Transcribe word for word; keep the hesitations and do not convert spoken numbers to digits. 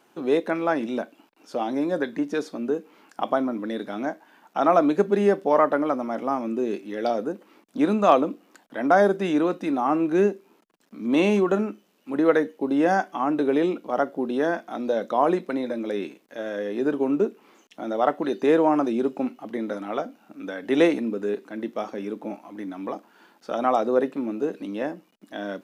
வேக்கன்லாம் இல்லை. ஸோ அங்கங்கே இந்த டீச்சர்ஸ் வந்து அப்பாயின்மெண்ட் பண்ணியிருக்காங்க. அதனால் மிகப்பெரிய போராட்டங்கள் அந்த மாதிரிலாம் வந்து எழாது. இருந்தாலும் ரெண்டாயிரத்தி இருபத்தி நான்கு மேயுடன் முடிவடையக்கூடிய ஆண்டுகளில் வரக்கூடிய அந்த காலி பணியிடங்களை எதிர்கொண்டு அந்த வரக்கூடிய தேர்வானது இருக்கும் அப்படின்றதுனால இந்த டிலே என்பது கண்டிப்பாக இருக்கும் அப்படின்னு நம்பலாம். ஸோ அதனால் அது வரைக்கும் வந்து நீங்கள்